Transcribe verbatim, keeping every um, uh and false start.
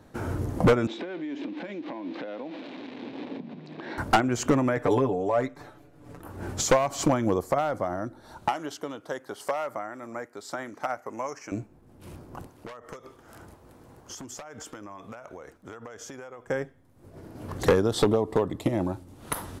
But instead of using a ping pong paddle, I'm just going to make a little light soft swing with a five iron. I'm just going to take this five iron and make the same type of motion where I put some side spin on it that way. Does everybody see that okay? Okay, this will go toward the camera.